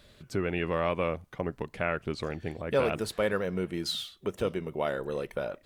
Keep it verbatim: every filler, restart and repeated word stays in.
to any of our other comic book characters or anything like yeah, that. Yeah, like the Spider-Man movies with Tobey Maguire were like that.